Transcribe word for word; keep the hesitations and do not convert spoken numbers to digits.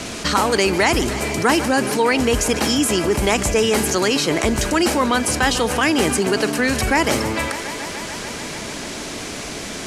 Holiday ready. Right Rug Flooring makes it easy with next day installation and twenty-four month special financing with approved credit.